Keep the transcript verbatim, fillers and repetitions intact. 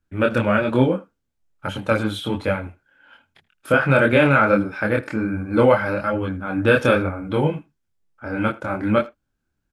مادة معينة جوه عشان تعزل الصوت يعني. فإحنا راجعنا على الحاجات اللوح أو على الداتا اللي عندهم على المكتب عند المكتب.